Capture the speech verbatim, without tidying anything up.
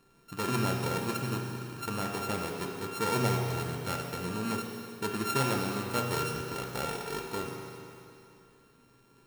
Mitä sinänsä on tämä kokonaan, että se olemassa tässä, niin mun mielestä jotenkin sellainen tasoisesti